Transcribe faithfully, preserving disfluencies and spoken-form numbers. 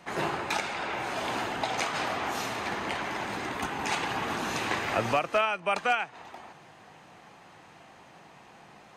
От борта, от борта!